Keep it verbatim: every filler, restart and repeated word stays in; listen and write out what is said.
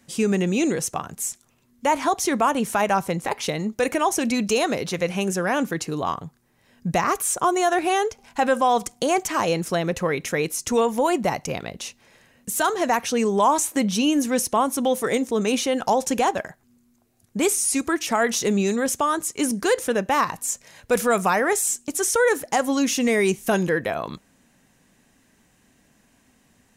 human immune response. That helps your body fight off infection, but it can also do damage if it hangs around for too long. Bats, on the other hand, have evolved anti-inflammatory traits to avoid that damage. Some have actually lost the genes responsible for inflammation altogether. This supercharged immune response is good for the bats, but for a virus, it's a sort of evolutionary Thunderdome.